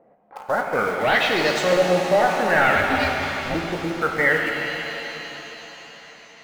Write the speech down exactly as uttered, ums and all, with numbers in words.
Prepper? Well, actually, that's sort of a little far from now. We could be prepared.